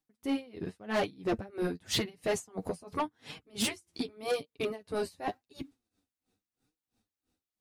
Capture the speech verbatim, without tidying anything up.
euh, voilà, il va pas me toucher les fesses sans mon consentement, mais juste il met une atmosphère hyper